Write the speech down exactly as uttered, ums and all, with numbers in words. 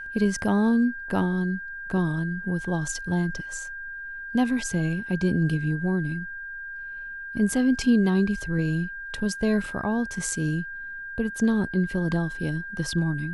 It is gone, gone, gone with lost Atlantis. Never say I didn't give you warning. In seventeen ninety-three, 'twas there for all to see, but it's not in Philadelphia this morning.